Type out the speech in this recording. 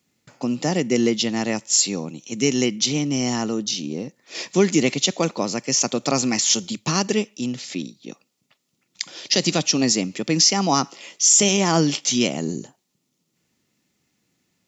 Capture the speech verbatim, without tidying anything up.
Raccontare delle generazioni e delle genealogie vuol dire che c'è qualcosa che è stato trasmesso di padre in figlio. Cioè ti faccio un esempio, pensiamo a Sealtiel.